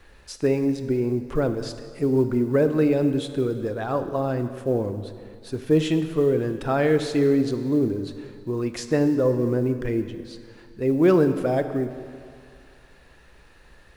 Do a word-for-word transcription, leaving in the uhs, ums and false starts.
Things being premised, it will be readily understood that outline forms sufficient for an entire series of lunas will extend over many pages. They will, in fact, re-